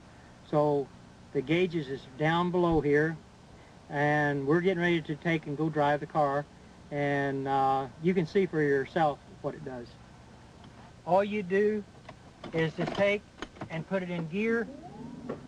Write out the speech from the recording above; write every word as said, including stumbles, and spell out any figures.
So the gauges is down below here, and we're getting ready to take and go drive the car, and uh, you can see for yourself what it does. All you do is to take and put it in gear,